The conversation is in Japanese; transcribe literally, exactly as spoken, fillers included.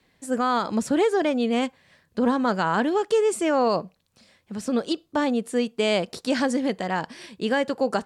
ですが、まあ、それぞれにねドラマがあるわけですよ。やっぱその一杯について聞き始めたら意外とこうがっ